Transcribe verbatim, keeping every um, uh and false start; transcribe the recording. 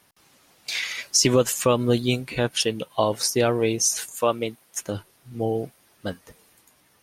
She was formerly in captain of series "Ferment the Moment".